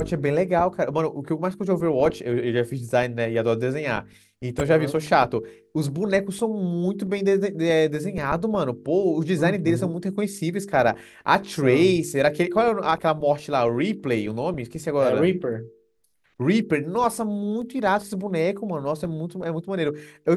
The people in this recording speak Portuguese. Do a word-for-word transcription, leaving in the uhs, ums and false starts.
Overwatch é bem legal, cara. Mano, o que eu mais curto de Overwatch, eu, eu já fiz design, né? E adoro desenhar. Então já vi, sou Uhum, chato. Os bonecos são muito bem de- de- desenhados, mano. Pô, os designs deles são uhum, muito reconhecíveis, cara. A são. Tracer, aquele, qual é aquela morte lá? Ripley, o nome? Esqueci É agora. Reaper. Reaper, nossa, muito irado esse boneco, mano. Nossa, é muito, é muito maneiro. Eu